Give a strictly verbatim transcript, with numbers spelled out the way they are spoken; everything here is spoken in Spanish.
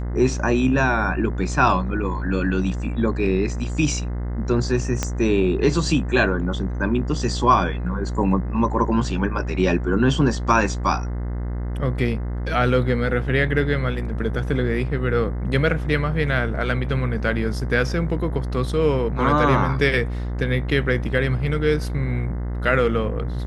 es ahí la, lo pesado, ¿no? Lo, lo, lo, difi- lo que es difícil. Entonces, este, eso sí, claro, en los entrenamientos es suave, ¿no? Es como, no me acuerdo cómo se llama el material, pero no es una espada espada. Ok, a lo que me refería creo que malinterpretaste lo que dije, pero yo me refería más bien al, al ámbito monetario. ¿Se te hace un poco costoso Ah, monetariamente tener que practicar? Imagino que es mm, caro los,